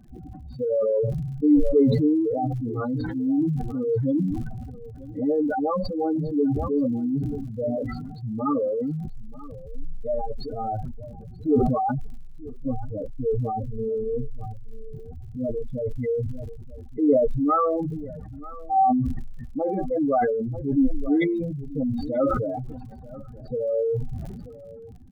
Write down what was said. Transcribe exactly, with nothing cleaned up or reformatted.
So please stay tuned after my stream for him. And I also wanted to inform you that tomorrow at uh, two o'clock, at two o'clock, let me check here. Yeah, tomorrow, um, my good friend Ryan will be streaming some StarCraft. So,